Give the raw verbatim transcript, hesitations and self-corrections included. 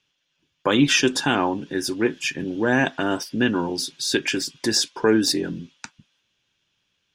Baisha Town is rich in rare earth minerals such as dysprosium.